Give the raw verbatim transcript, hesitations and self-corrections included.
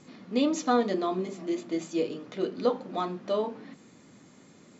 Names found in the nominees' list this year include Loke Wan Tho,